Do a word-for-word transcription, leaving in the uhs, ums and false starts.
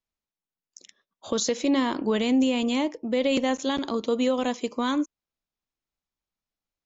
Josefina Guerendiainak bere idazlan autobiografikoan zehazten du.